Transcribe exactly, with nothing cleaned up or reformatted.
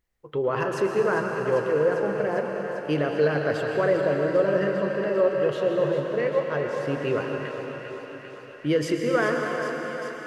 Tú vas al Citibank, yo te voy a comprar y la plata, esos cuarenta mil dólares del contenedor, yo se los entrego al Citibank. Y el Citibank